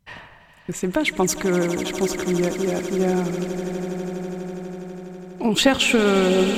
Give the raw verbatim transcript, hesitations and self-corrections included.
Je sais pas, je pense que je pense qu'il y a, il y a, il y a... On cherche... Euh...